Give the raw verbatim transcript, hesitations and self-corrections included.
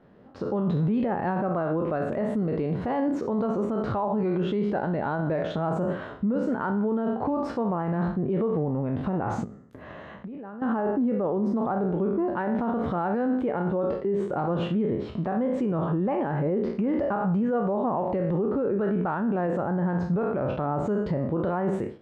Und wieder Ärger bei Rot-Weiß Essen mit den Fans und das ist eine traurige Geschichte. An der Arnbergstraße müssen Anwohner kurz vor Weihnachten ihre Wohnungen verlassen. Wie lange halten hier bei uns noch alle Brücken? Einfache Frage, die Antwort ist aber schwierig. Damit sie noch länger hält, gilt ab dieser Woche auf der Brücke über die Bahngleise an der Hans-Böckler-Straße Tempo dreißig.